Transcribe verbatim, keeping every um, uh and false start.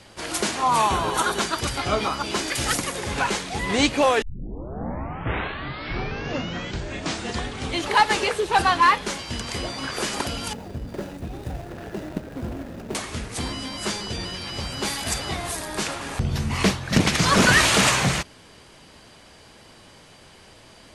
Nico! Ich komme, gehst du schon mal ran?